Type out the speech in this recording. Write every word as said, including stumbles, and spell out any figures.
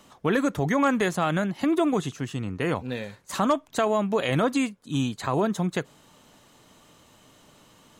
원래 그 도경환 대사는 행정고시 출신인데요. 네. 산업자원부 에너지 이 자원정책